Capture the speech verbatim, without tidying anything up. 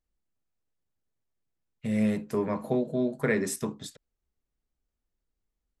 えっと、まあ、高校くらいでストップした